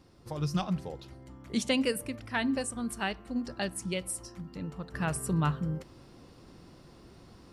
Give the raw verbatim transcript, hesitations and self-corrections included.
Fall ist eine Antwort. Ich denke, es gibt keinen besseren Zeitpunkt als jetzt, den Podcast zu machen.